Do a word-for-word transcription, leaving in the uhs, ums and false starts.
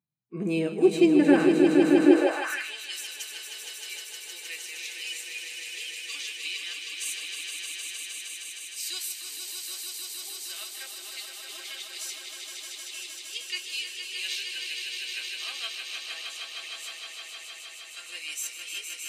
Мне очень нравится.